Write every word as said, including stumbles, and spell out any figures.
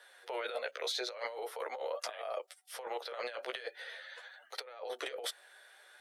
povedané proste zaujímavou formou a formou, ktorá mňa bude, ktorá bude os-